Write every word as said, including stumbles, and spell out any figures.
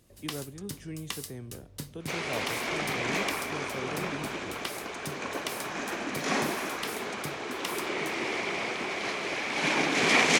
I l'abril, juny i setembre, tots els altres temps de nit i el febrer vint-i-tres.